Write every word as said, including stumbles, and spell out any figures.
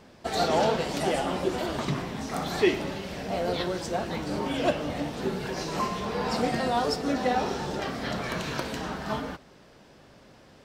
See. I love the words of that one. Sweet and Alice moved out.